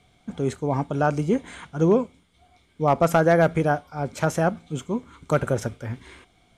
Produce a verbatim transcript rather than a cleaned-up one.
तो इसको वहाँ पर ला दीजिए और वो वापस आ जाएगा, फिर अच्छा से आप उसको कट कर सकते हैं।